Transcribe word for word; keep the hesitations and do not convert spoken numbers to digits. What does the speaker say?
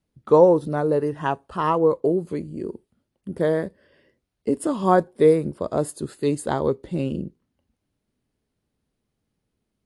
go. Do not let it have power over you. Okay? It's a hard thing for us to face our pain.